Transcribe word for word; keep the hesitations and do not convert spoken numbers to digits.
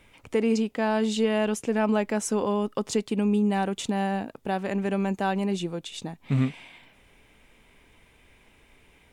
který říká, že rostlinná mléka jsou o, o třetinu méně náročné právě environmentálně než živočišné. Mm-hmm.